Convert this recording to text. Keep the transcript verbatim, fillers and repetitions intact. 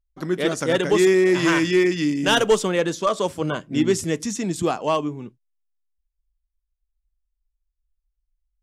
kame tu asa ka ye ye ye na de bosom ye de so asofo na na ebe si na tisi ni so a wa obehu no